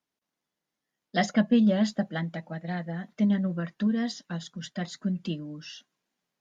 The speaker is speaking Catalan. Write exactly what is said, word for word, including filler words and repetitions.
Les capelles, de planta quadrada, tenen obertures als costats contigus.